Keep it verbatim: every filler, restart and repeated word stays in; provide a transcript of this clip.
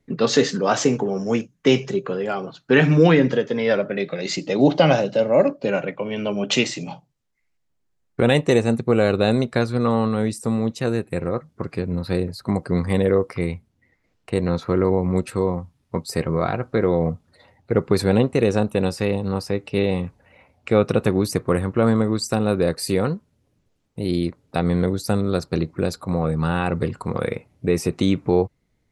Entonces lo hacen como muy tétrico, digamos. Pero es muy entretenida la película. Y si te gustan las de terror, te la recomiendo muchísimo. Suena interesante, pues la verdad en mi caso no, no he visto muchas de terror, porque no sé, es como que un género que, que no suelo mucho observar, pero, pero pues suena interesante, no sé, no sé qué, qué otra te guste. Por ejemplo, a mí me gustan las de acción y también me gustan las películas como de Marvel, como de, de ese tipo.